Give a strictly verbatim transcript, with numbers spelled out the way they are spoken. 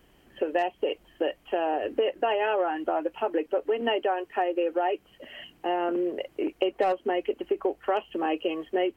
of assets that uh, they, they are owned by the public, but when they don't pay their rates, um, it, it does make it difficult for us to make ends meet.